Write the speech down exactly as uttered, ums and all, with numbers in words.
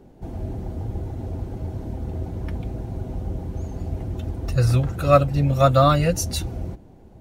Der sucht gerade mit dem Radar jetzt.